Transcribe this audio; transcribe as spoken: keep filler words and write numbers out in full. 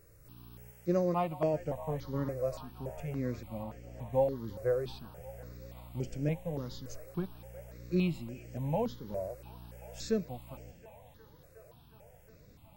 You know, when I developed our first learning lesson fourteen years ago, the goal was very simple. It was to make the lessons quick, easy, and most of all, simple for